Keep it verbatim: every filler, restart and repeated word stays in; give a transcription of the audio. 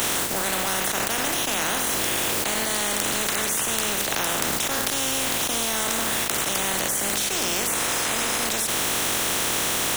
We're going to want to cut them in half. And then you've received um, turkey, ham, and some cheese. And you can just